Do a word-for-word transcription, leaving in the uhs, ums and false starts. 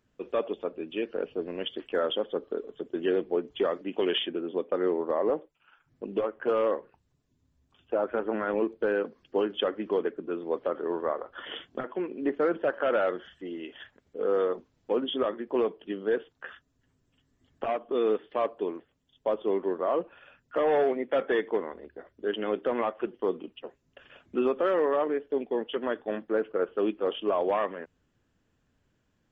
adoptat o strategie care se numește chiar așa, strategie de politică agricolă și de dezvoltare rurală, doar că se axează mai mult pe politici agricole decât dezvoltare rurală. Acum, diferența care ar fi? Uh, politicile agricole privesc stat, uh, statul, spațiul rural, ca o unitate economică. Deci ne uităm la cât producem. Dezvoltarea rurală este un concept mai complex care se uită și la oameni,